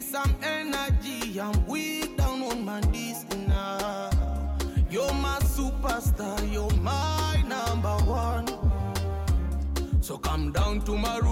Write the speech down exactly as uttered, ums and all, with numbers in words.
some energy, I'm weak down on my knees now. You're my superstar, you're my number one. So come down to my room.